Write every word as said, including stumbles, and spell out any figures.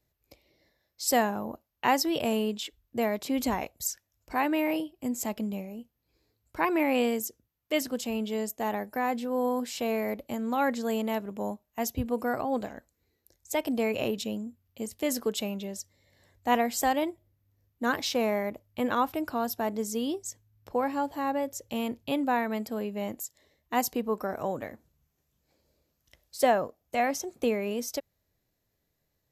So, as we age, there are two types, primary and secondary. Primary is physical changes that are gradual, shared, and largely inevitable as people grow older. Secondary aging is physical changes that are sudden, not shared, and often caused by disease, poor health habits, and environmental events as people grow older. So, there are some theories to